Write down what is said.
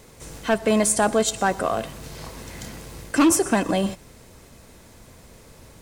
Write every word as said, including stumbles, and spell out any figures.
have been established by God. Consequently,